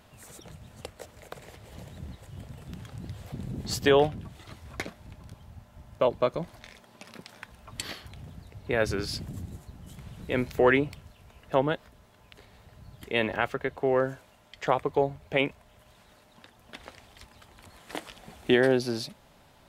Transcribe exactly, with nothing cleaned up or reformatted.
Steel belt buckle. He has his M forty helmet in Africa Core tropical paint. Here is his